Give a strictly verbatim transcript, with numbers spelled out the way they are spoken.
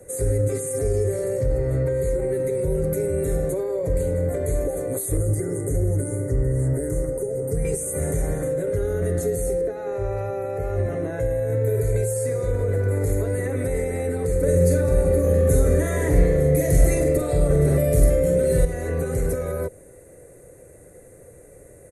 Senti stile, sono di molti ne pochi, ma solo di alcuni è una conquista, è una necessità, non è per missione, ma nemmeno per gioco, non è che ti importa, non è tanto.